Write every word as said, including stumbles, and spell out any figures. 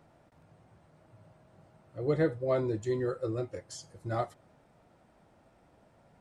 I would have won the Junior Olympics if not for